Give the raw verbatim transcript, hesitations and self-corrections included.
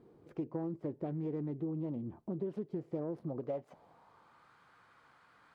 Koncert Mire Medunjanin održat će se osmog decembra.